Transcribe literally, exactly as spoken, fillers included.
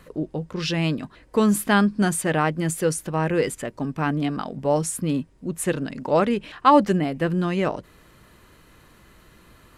u okruženju. Konstantna saradnja se ostvaruje sa kompanijama u Bosni, u Crnoj Gori, a od nedavno je od